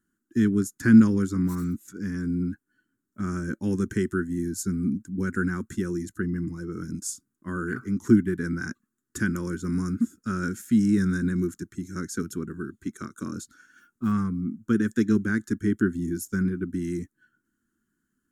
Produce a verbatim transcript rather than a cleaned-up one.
it was ten dollars a month and uh, all the pay-per-views and what are now P L E's premium live events are yeah. included in that ten dollars a month uh, fee, and then it moved to Peacock, so it's whatever Peacock costs. Um, but if they go back to pay-per-views, then it'll be